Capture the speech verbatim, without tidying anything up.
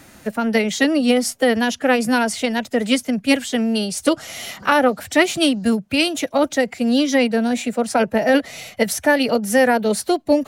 Foundation jest, nasz kraj znalazł się na czterdziestym pierwszym miejscu, a rok wcześniej był pięć oczek niżej, donosi forsal kropka p l. W skali od zera do stu punktów